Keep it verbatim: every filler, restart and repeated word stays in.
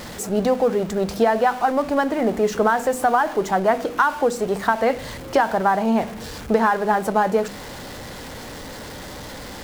इस वीडियो को रीट्वीट किया गया और मुख्यमंत्री नीतीश कुमार से सवाल पूछा गया कि आप कुर्सी की खातिर क्या करवा रहे हैं। बिहार विधानसभा अध्यक्ष